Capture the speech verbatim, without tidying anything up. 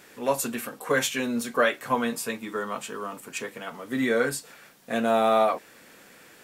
Lots of different questions, great comments. Thank you very much everyone for checking out my videos. And uh,